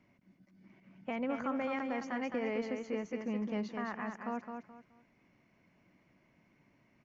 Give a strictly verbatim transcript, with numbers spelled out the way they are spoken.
یعنی میخوام بگم داشتن گرایش سیاسی تو این کشور از کار